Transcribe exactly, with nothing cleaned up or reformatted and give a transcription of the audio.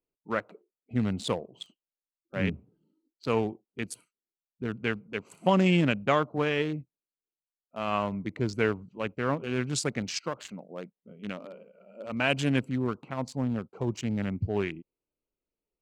wreck human souls, right? Mm. So it's they're they're they're funny in a dark way, um, because they're like they're they're just like instructional. Like you know, uh, imagine if you were counseling or coaching an employee.